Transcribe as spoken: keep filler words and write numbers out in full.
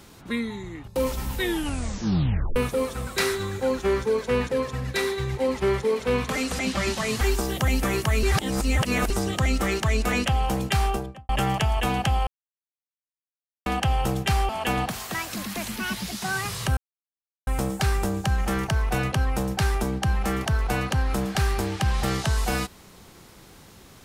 Speed.